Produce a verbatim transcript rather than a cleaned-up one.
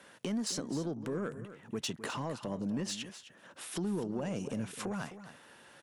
innocent little bird, which had caused all the mischief, flew away in a fright.